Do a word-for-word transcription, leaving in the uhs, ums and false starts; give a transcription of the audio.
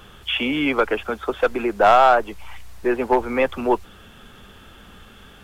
questão de sociabilidade, desenvolvimento motor.